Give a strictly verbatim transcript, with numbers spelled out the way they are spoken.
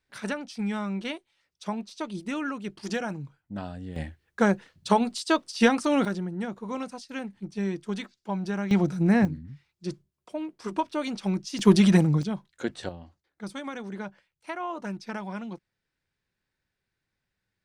가장 중요한 게 정치적 이데올로기의 부재라는 거예요. 아, 예. 그러니까 정치적 지향성을 가지면요, 그거는 사실은 이제 조직 범죄라기보다는 음. 이제 폭, 불법적인 정치 조직이 되는 거죠. 그렇죠. 그러니까 소위 말해 우리가 테러 단체라고 하는 것.